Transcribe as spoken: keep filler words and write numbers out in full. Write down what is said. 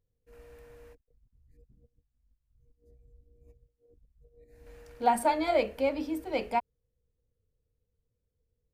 ¿Lasaña de qué? ¿Dijiste de carne?